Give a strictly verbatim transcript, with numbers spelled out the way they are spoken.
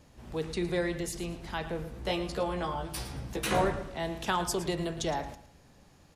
with two very distinct type of things going on. The court and counsel didn't object.